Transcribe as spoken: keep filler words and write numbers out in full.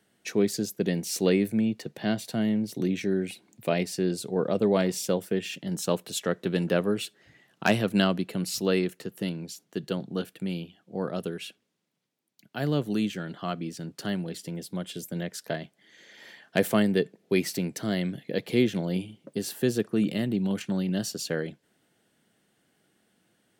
choices that enslave me to pastimes, leisures, vices, or otherwise selfish and self-destructive endeavors, I have now become slave to things that don't lift me or others. I love leisure and hobbies and time wasting as much as the next guy. I find that wasting time occasionally is physically and emotionally necessary.